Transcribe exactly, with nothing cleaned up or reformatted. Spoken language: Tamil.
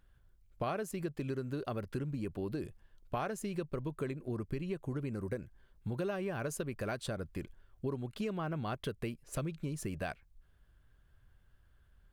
பாரசீகத்திலிருந்து அவர் திரும்பியபோது, பாரசீகப் பிரபுக்களின் ஒரு பெரிய குழுவினருடன் முகலாய அரசவை கலாச்சாரத்தில் ஒரு முக்கியமான மாற்றத்தை சமிக்ஞை செய்தார்.